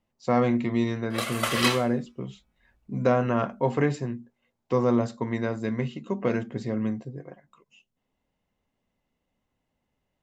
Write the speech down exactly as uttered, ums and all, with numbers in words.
saben que vienen de diferentes lugares, pues dan a, ofrecen todas las comidas de México, pero especialmente de Veracruz.